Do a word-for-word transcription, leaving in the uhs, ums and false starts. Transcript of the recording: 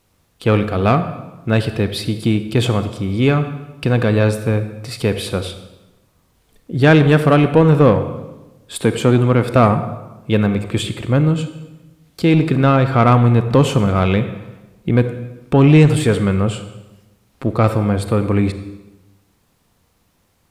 Και όλοι καλά, να έχετε ψυχική και σωματική υγεία και να αγκαλιάζετε τη σκέψη σας. Για άλλη μια φορά λοιπόν εδώ, στο επεισόδιο νούμερο επτά, για να είμαι και πιο συγκεκριμένος, και ειλικρινά η χαρά μου είναι τόσο μεγάλη, είμαι πολύ ενθουσιασμένος που κάθομαι στο υπολογιστή